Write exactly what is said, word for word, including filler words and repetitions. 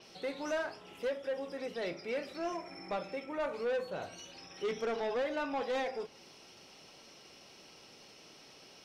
Partícula siempre utilicéis pienso, partículas gruesas y promovéis la moléculas.